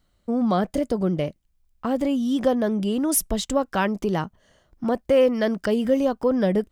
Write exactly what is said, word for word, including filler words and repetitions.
ನಾನು ಮಾತ್ರೆ ತಗೊಂಡೆ, ಆದ್ರೆ ಈಗ ನಂಗೇನೂ ಸ್ಪಷ್ಟವಾಗ್ ಕಾಣ್ತಿಲ್ಲ ಮತ್ತೆ ನನ್ ಕೈಗಳ್ ಯಾಕೋ ನಡುಗ್ತಿವೆ.